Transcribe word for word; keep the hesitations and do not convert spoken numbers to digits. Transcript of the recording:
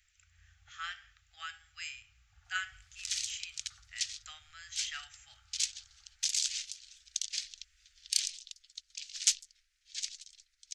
Han Guangwei, Tan Kim Chin, and Thomas Shelford.